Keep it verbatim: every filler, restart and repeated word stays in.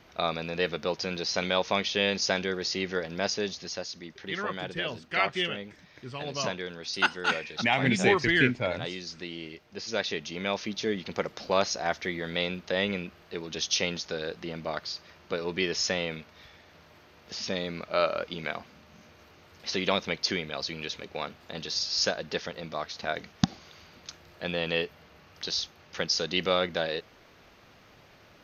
Um, and then they have a built-in just send mail function, sender, receiver, and message. This has to be pretty formatted as a doc string. Is all and about. Sender and receiver are just now I'm going to say fifteen times. And I use the, this is actually a Gmail feature. You can put a plus after your main thing and it will just change the, the inbox, but it will be the same, the same uh, email. So you don't have to make two emails, you can just make one and just set a different inbox tag. And then it just prints a debug that it